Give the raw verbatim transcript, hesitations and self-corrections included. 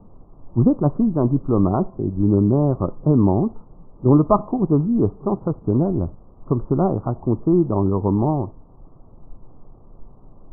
Vous êtes la fille d'un diplomate et d'une mère aimante, dont le parcours de vie est sensationnel, comme cela est raconté dans le roman